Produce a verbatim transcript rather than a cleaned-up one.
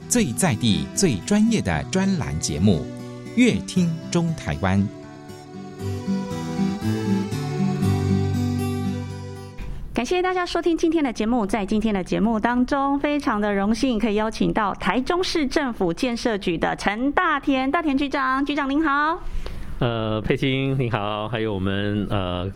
最在地、最专业的专栏节目，乐听中台湾。感谢大家收听今天的节目。在今天的节目当中，非常的荣幸可以邀请到台中市政府建设局的陈大田大田局长。局长您好。呃，佩欣您好，还有我们呃